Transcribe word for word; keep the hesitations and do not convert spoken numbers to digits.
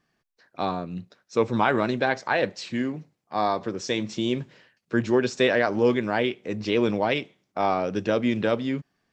Um, so for my running backs, I have two uh, for the same team. For Georgia State, I got Logan Wright and Jalen White, uh, the W and W.